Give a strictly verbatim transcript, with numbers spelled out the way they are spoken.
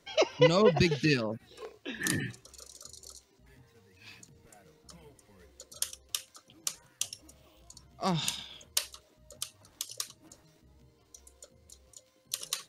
No big deal. Oh.